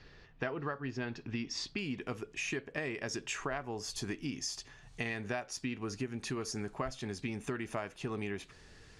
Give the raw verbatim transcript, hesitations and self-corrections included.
That would represent the speed of ship A as it travels to the east, and that speed was given to us in the question as being thirty-five kilometers.